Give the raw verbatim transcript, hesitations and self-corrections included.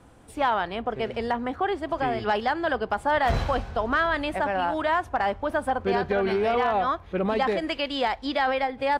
¿eh? Porque sí. en las mejores épocas sí. del bailando lo que pasaba era después tomaban esas figuras para después hacer teatro en el verano pero, Maite, y la gente quería ir a ver al teatro